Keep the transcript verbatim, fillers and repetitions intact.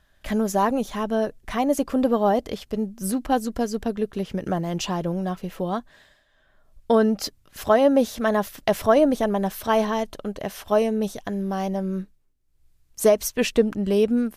Ich kann nur sagen, ich habe keine Sekunde bereut. Ich bin super, super, super glücklich mit meiner Entscheidung nach wie vor und freue mich meiner, erfreue mich an meiner Freiheit und erfreue mich an meinem selbstbestimmten Leben,